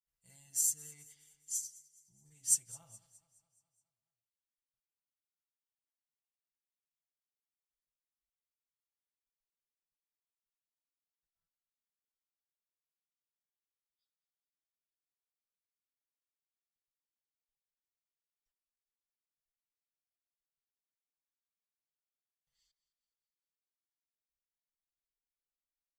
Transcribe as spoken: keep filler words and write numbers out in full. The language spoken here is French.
Et c'est... Oui, c'est grave.